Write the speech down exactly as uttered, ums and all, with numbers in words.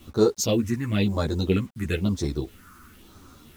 ക്ക് സൗജന്യമായി മരുന്നുകളും വിതരണം ചെയ്തു.